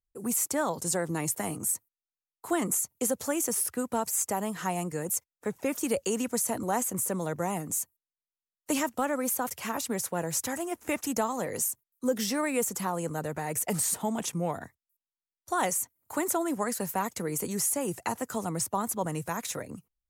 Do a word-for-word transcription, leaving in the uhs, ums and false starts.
we still deserve nice things. Quince is a place to scoop up stunning high-end goods for fifty to eighty percent less than similar brands. They have buttery soft cashmere sweaters starting at fifty dollars, luxurious Italian leather bags, and so much more. Plus, Quince only works with factories that use safe, ethical, and responsible manufacturing.